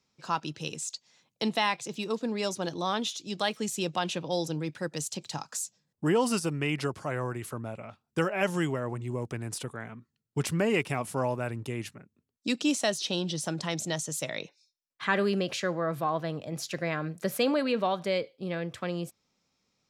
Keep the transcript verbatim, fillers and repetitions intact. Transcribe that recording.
copy-paste. In fact, if you open Reels when it launched, you'd likely see a bunch of old and repurposed TikToks. Reels is a major priority for Meta. They're everywhere when you open Instagram, which may account for all that engagement. Yuki says change is sometimes necessary. How do we make sure we're evolving Instagram the same way we evolved it, you know, in twenty